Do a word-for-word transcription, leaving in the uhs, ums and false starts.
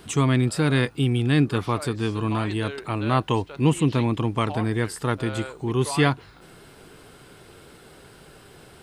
ci o amenințare iminentă față de vreun aliat al NATO. Nu suntem într-un parteneriat strategic cu Rusia.